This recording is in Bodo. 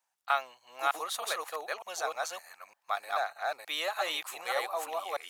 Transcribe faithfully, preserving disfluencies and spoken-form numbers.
आं गुफुर चक्लेटखौ मोजां जों मानोना बियो आंनि खुगायाव आवलियै